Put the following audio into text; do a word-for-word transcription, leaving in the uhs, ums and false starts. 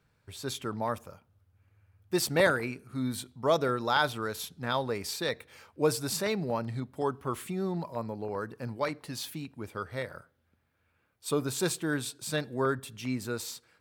her sister Martha. This Mary, whose brother Lazarus now lay sick, was the same one who poured perfume on the Lord and wiped his feet with her hair. So the sisters sent word to Jesus